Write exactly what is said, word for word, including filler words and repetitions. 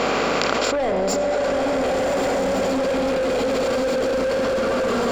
Friends,